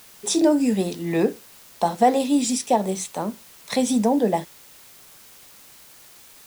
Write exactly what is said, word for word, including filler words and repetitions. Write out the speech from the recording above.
est inauguré le par Valéry Giscard d'Estaing, président de la